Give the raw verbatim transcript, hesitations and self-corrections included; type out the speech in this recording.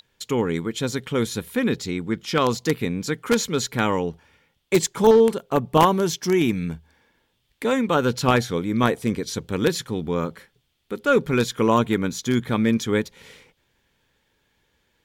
story which has a close affinity with Charles Dickens' A Christmas Carol. It's called Obama's Dream. Going by the title, you might think it's a political work, but though political arguments do come into it,